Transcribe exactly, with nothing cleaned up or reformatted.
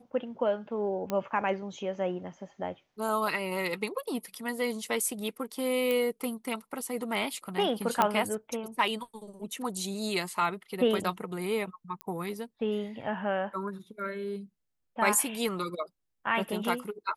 por enquanto vão ficar mais uns dias aí nessa cidade? Não, é, é bem bonito aqui, mas a gente vai seguir porque tem tempo pra sair do México, né? Sim, Porque a por gente não causa quer do tipo, tempo. sair no último dia, sabe? Porque depois dá um Sim, problema, alguma coisa. sim, aham. Então a gente vai, vai Tá. seguindo agora Ah, pra tentar entendi. cruzar.